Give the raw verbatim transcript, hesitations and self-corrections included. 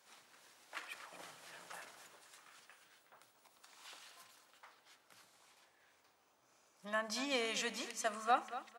Je prends un verre d'eau. Lundi et jeudi, ça vous va ?